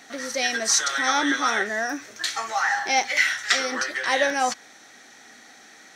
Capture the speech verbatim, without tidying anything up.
His name is Tom Harner, and, and I don't know